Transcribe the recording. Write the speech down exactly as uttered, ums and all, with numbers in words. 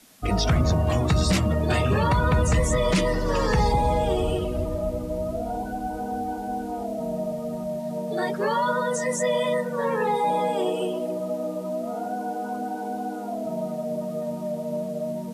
Constraints imposes on the pain. Like roses in the rain.